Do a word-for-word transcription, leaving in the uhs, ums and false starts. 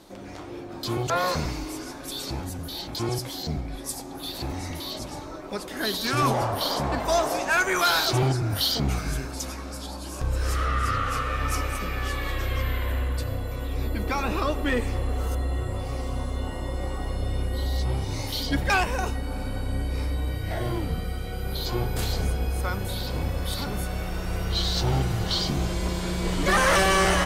What can I do? It follows me everywhere! You've gotta help me! You've gotta help! Silence. Silence. Silence.